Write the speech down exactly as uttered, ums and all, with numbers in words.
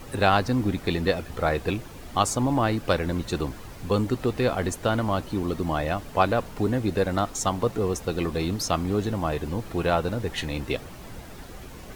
രാജൻ ഗുരുക്കലിൻ്റെ അഭിപ്രായത്തിൽ അസമമായി പരിണമിച്ചതും ബന്ധുത്വത്തെ അടിസ്ഥാനമാക്കിയുള്ളതുമായ പല പുനഃവിതരണ സമ്പദ് വ്യവസ്ഥകളുടെയും സംയോജനമായിരുന്നു പുരാതന ദക്ഷിണേന്ത്യ.